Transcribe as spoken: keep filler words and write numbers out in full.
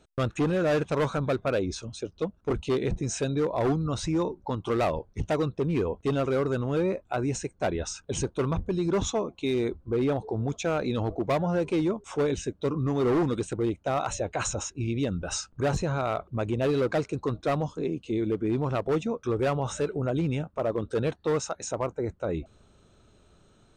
Mantiene la alerta roja en Valparaíso, ¿cierto? Porque este incendio aún no ha sido controlado, está contenido, tiene alrededor de nueve a diez hectáreas. El sector más peligroso que veíamos con mucha y nos ocupamos de aquello fue el sector número uno, que se proyectaba hacia casas y viviendas. Gracias a maquinaria local que encontramos y que le pedimos el apoyo, logramos hacer una línea para contener toda esa, esa parte que está ahí.